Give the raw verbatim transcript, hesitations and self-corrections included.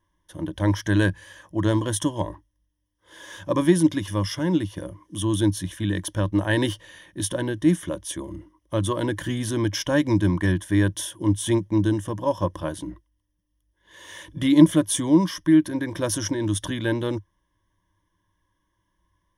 an der Tankstelle oder im Restaurant. Aber wesentlich wahrscheinlicher, so sind sich viele Experten einig, ist eine Deflation, also eine Krise mit steigendem Geldwert und sinkenden Verbraucherpreisen. Die Inflation spielt in den klassischen Industrieländern